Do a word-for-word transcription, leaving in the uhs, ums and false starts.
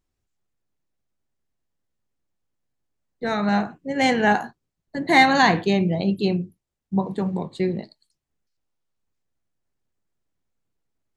ยอมแล้วไม่เล่นละมันแพ้มาหลายเกมอยู่นะไอ้เกมบอกจงบอกชื่อเนี่ย